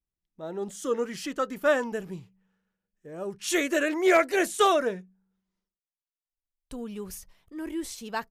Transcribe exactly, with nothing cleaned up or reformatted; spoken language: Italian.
ma non sono riuscito a difendermi e a uccidere il mio aggressore!» Tullius non riusciva a